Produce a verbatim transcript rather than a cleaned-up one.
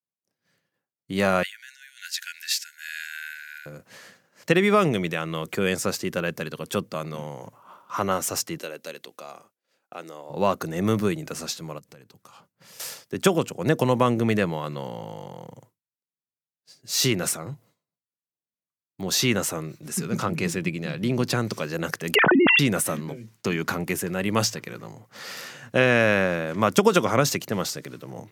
いやー、夢のような時間でしたね。テレビ番組であの共演させていただいたりとか、ちょっとあの話させていただいたりとか、あのワークの エムブイ に出させてもらったりとかで、ちょこちょこねこの番組でもあの椎名さん、もう椎名さんですよね関係性的にはりんごちゃんとかじゃなくて椎名さんのという関係性になりましたけれども、えー、まあちょこちょこ話してきてましたけれども、